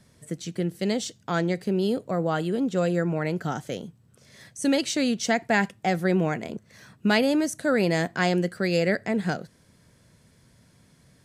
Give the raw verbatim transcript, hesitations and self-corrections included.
that you can finish on your commute or while you enjoy your morning coffee. So make sure you check back every morning. My name is Karina. I am the creator and host.